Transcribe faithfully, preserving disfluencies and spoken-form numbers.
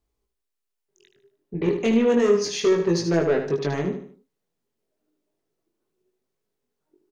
Did anyone else share this lab at the time?